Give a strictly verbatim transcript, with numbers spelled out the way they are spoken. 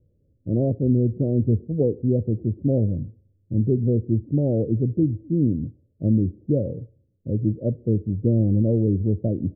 And often they're trying to thwart the efforts of small ones. And big versus small is a big theme on this show, as is up versus down, and always we're fighting